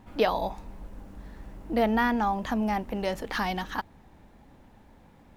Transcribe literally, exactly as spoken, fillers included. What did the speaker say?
เดี๋ยวเดือนหน้าน้องทำงานเป็นเดือนสุดท้ายนะคะ